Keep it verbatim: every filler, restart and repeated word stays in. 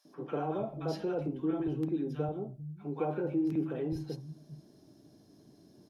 Proclava va ser la tintura més utilitzada en quatre tints diferents.